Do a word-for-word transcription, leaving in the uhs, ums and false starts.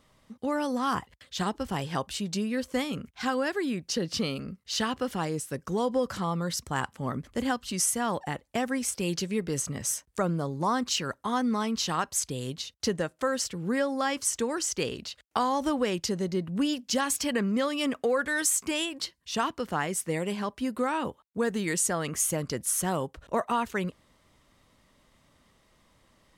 or a lot. Shopify helps you do your thing, however you cha-ching. Shopify is the global commerce platform that helps you sell at every stage of your business. From the launch your online shop stage to the first real-life store stage, all the way to the did we just hit a million orders stage. Shopify's there to help you grow. Whether you're selling scented soap or offering